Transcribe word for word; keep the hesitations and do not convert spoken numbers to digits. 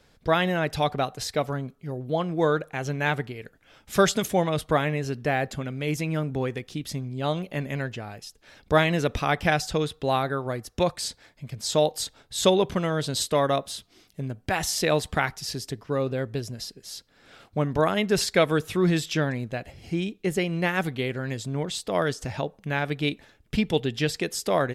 Brian and I talk about discovering your one word as a navigator. First and foremost, Brian is a dad to an amazing young boy that keeps him young and energized. Brian is a podcast host, blogger, writes books, and consults solopreneurs and startups in the best sales practices to grow their businesses. When Brian discovered through his journey that he is a navigator and his North Star is to help navigate people to just get started,